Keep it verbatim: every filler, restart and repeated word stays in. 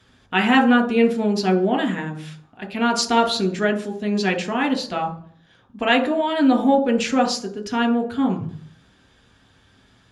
I have not the influence I want to have. I cannot stop some dreadful things I try to stop, but I go on in the hope and trust that the time will come.